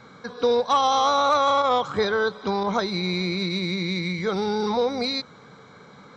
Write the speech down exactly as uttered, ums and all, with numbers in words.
तो आखिर तो हय्युन मुमीत